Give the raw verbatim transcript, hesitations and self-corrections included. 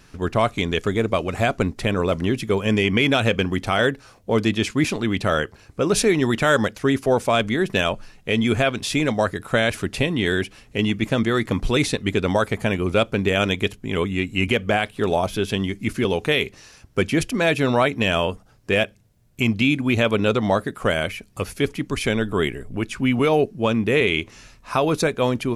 we're talking, they forget about what happened ten or eleven years ago, and they may not have been retired or they just recently retired. But let's say in your retirement three, four, five years now, and you haven't seen a market crash for ten years, and you become very complacent because the market kind of goes up and down and gets, you know, you, you get back your losses and you, you feel okay. But just imagine right now that indeed we have another market crash of fifty percent or greater, which we will one day. How is that going to